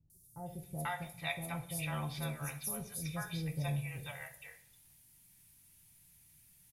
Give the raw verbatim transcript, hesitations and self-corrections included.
Architect Doctor Charles Severance was its first executive director.